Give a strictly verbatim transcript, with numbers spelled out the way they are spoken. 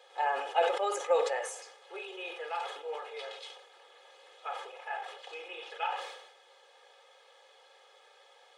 Um, I propose a protest. We need a lot more here. What we have. We need a lot.